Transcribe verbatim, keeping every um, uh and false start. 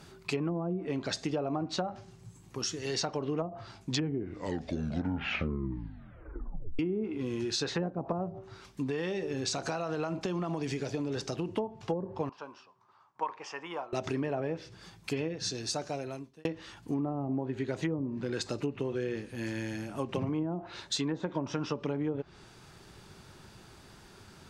que no hay en Castilla-La Mancha, pues esa cordura llegue al Congreso y eh, se sea capaz de eh, sacar adelante una modificación del estatuto por consenso, porque sería la primera vez que se saca adelante una modificación del estatuto de eh, autonomía sin ese consenso previo de